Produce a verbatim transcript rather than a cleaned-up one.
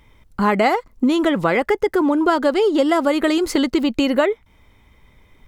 அட, நீங்கள் வழக்கத்துக்கு முன்பாகவே எல்லா வரிகளையும் செலுத்திவிட்டீர்கள்!